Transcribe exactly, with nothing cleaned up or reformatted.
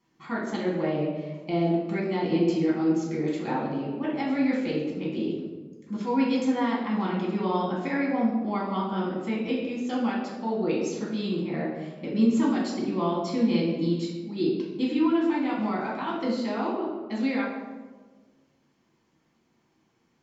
heart-centered way and bring that into your own spirituality, whatever your faith may be. Before we get to that, I want to give you all a very warm, warm welcome and say thank you so much always for being here. It means so much that you all tune in each week. If you want to find out more about this show, as we are